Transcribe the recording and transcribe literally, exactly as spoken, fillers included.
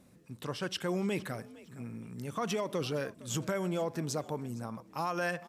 troszeczkę umyka. Nie chodzi o to, że zupełnie o tym zapominam, ale